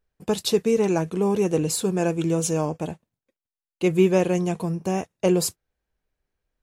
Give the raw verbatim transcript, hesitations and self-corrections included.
percepire la gloria delle sue meravigliose opere. Che vive e regna con te è lo